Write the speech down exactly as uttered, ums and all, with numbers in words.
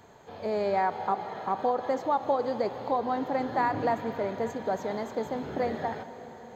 eh, aportes o apoyos de cómo enfrentar las diferentes situaciones que se enfrenta